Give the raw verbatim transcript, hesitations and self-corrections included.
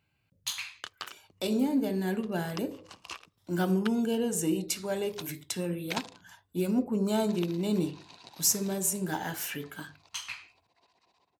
Ennyanja Nalubaale nga mu Lungereza eyitibwa Lake Victoria y'emu ku nnyanja ennene ku Ssemazinga Africa.